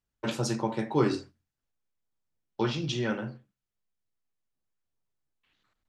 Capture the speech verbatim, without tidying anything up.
pode fazer qualquer coisa. Hoje em dia, né?